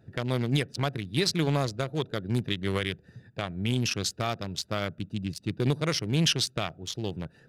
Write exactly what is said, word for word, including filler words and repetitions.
экономим. Нет, смотри, если у нас доход, как Дмитрий говорит, там меньше ста, там ста пятидесяти, ну хорошо, меньше ста условно,